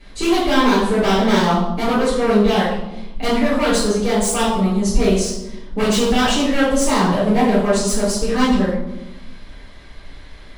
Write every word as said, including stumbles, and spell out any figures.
She had gone on for about a mile, and it was growing dark, and her horse was again slackening his pace, when she thought she heard the sound of another horse's hoofs behind her.